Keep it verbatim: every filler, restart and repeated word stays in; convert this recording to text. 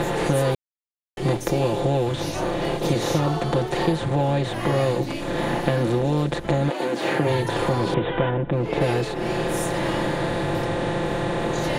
the before host, he sobbed, but his voice broke, and the words came as shrieks from his panting chest.